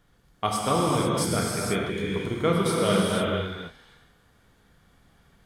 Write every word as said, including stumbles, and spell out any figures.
А стало ли, кстати, опять-таки по приказу Сталина